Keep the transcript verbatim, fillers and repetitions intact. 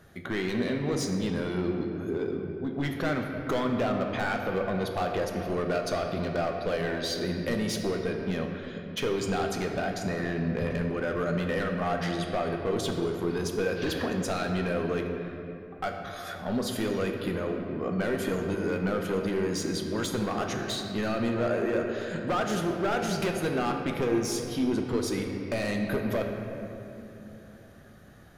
Agree. And, and listen, you know, uh, we, we've kind of gone down the path of, on this podcast before about talking about players in any sport that, you know, chose not to get vaccinated and, and whatever. I mean, Aaron Rodgers is probably the poster boy for this, but at this point in time, you know, like, I almost feel like, you know, Merrifield, uh, Merrifield here is, is worse than Rodgers. You know, I mean, uh, yeah. Rodgers Rodgers gets the knock because he was a pussy and couldn't fuck